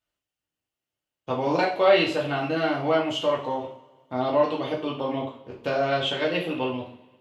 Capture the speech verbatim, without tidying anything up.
طب والله كويس، احنا عندنا هواية مشتركة اهو. انا برضو بحب البرمجة. انت شغال ايه في البرمجة؟